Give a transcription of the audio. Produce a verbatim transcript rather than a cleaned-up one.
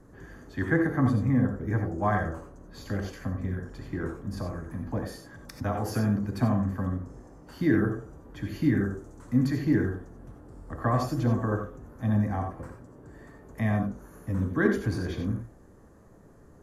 So your picker comes in here, but you have a wire stretched from here to here and soldered in place. That will send the tone from here to here, into here, across the jumper, and in the output. And in the bridge position,